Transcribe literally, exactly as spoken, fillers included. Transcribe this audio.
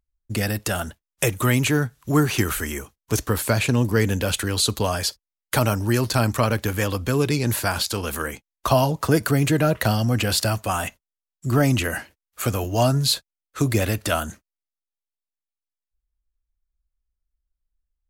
Get it done. At Grainger, we're here for you with professional-grade industrial supplies. Count on real-time product availability and fast delivery. Call, click Grainger dot com, or just stop by. Grainger, for the ones who get it done.